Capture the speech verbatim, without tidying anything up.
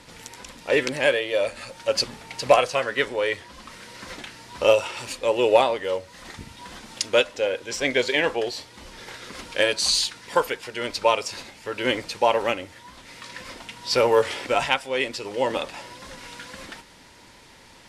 I even had a, uh, a Tabata timer giveaway uh, a little while ago. But uh, this thing does intervals, and it's perfect for doing Tabata for doing Tabata running. So we're about halfway into the warm-up.